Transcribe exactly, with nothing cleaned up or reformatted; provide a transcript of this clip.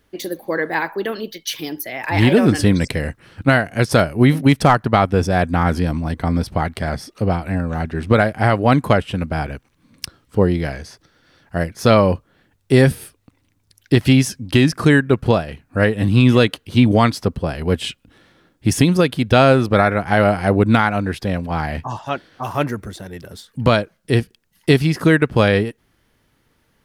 to the quarterback. We don't need to chance it. I, he doesn't I don't seem to care. All right, so we've we've talked about this ad nauseum, like on this podcast about Aaron Rodgers, but I, I have one question about it for you guys. All right, so if if he's gets cleared to play, right, and he's like he wants to play, which he seems like he does, but I don't. I I would not understand why. A hundred percent, he does. But if if he's cleared to play,